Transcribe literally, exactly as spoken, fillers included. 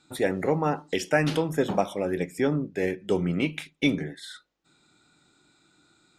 en Roma está entonces bajo la dirección de Dominique Ingres.